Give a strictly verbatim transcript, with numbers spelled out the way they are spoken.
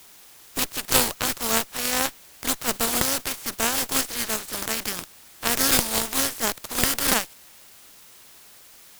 मिथिगौ आंखौ आफाया लुकाबावनो बेसेबां गाज्रि रावजों रायदों आरो न'आवबो जाबखौनो दोनाखै।